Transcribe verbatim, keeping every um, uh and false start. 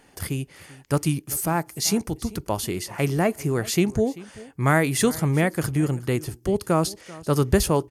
dat die vaak simpel toe te passen is. Hij lijkt heel erg simpel, maar je zult gaan merken gedurende deze podcast dat het best wel